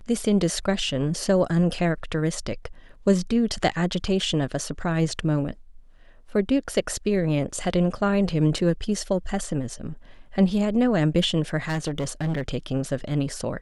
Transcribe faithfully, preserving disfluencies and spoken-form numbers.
This indiscretion, so uncharacteristic, was due to the agitation of a surprised moment. For Duke's experience had inclined him to a peaceful pessimism, and he had no ambition for hazardous undertakings of any sort.